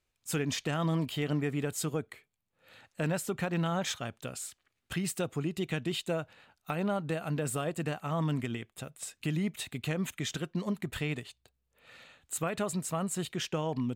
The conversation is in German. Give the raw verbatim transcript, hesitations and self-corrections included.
Zu den Sternen kehren wir wieder zurück. Ernesto Cardenal schreibt das. Priester, Politiker, Dichter, einer, der an der Seite der Armen gelebt hat, geliebt, gekämpft, gestritten und gepredigt. zwanzig zwanzig gestorben mit